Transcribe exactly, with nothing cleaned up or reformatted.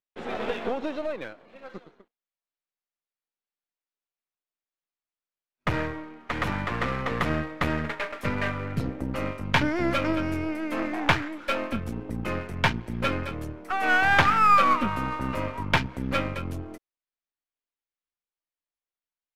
洪水じゃないね。